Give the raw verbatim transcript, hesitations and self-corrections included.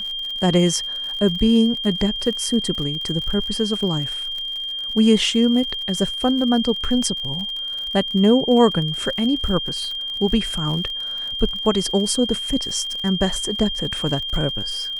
that is, a being adapted suitably to the purposes of life, we assume it as a fundamental principle that no organ for any purpose will be found but what is also the fittest and best adapted for that purpose.